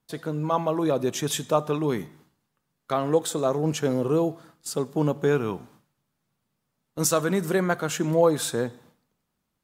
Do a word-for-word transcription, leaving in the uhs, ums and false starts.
când mama lui a decis și tatălui, ca în loc să-l arunce în râu, să-l pună pe râu. Însă a venit vremea ca și Moise